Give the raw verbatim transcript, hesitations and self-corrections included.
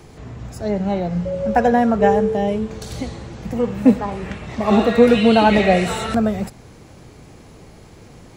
So, ayun ngayon. Ang tagal na yung mag-aantay. Tulog na tayo. Baka matutulog muna kami guys. Naman yung